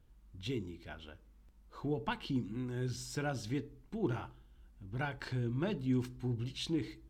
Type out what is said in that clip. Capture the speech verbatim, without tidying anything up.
Dziennikarze. Chłopaki z Razwietpura. Brak mediów publicznych